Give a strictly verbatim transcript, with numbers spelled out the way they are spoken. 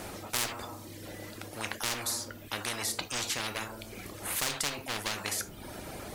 up with arms against each other, fighting over this